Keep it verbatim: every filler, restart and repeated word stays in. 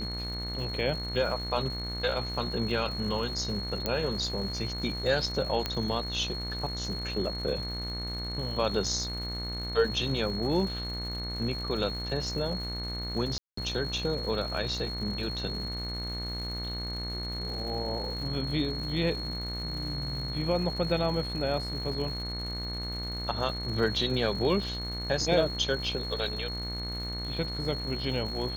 Okay. Der erfand, der erfand im Jahr neunzehnhundertdreiundzwanzig die erste automatische Katzenklappe. Hm. War das Virginia Woolf, Nikola Tesla, Winston Churchill oder Isaac Newton? Oh, wie, wie, wie war nochmal der Name von der ersten Person? Aha, Virginia Woolf, Tesla, ja. Churchill oder Newton? Ich hätte gesagt Virginia Woolf.